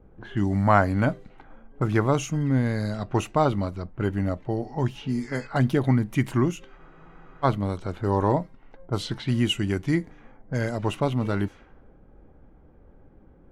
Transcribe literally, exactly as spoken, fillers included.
αξιουμά είναι. Θα διαβάσουμε αποσπάσματα, πρέπει να πω, όχι, ε, αν και έχουν τίτλους, αποσπάσματα τα θεωρώ, θα σας εξηγήσω γιατί, ε, αποσπάσματα λοιπόν.